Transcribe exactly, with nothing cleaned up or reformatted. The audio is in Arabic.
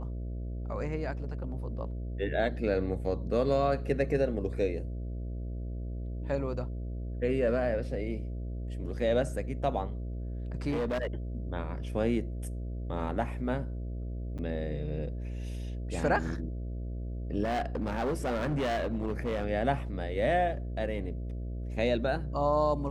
او ايه هي اكلتك المفضلة؟ الأكلة المفضلة كده كده الملوخية. حلو ده. هي بقى يا باشا ايه؟ مش ملوخية بس، أكيد طبعا. هي اكيد. بقى إيه؟ مع شوية، مع لحمة، م... مش فراخ؟ يعني. لا، مع بص أنا عندي يا ملوخية يا لحمة يا أرانب. تخيل بقى. اه